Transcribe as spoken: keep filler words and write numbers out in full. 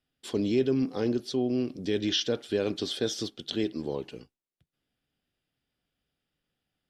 Von jedem eingezogen, der die Stadt während des Festes betreten wollte.